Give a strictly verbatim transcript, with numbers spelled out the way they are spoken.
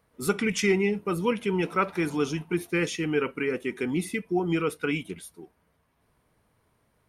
В заключение позвольте мне кратко изложить предстоящее мероприятие Комиссии по миростроительству.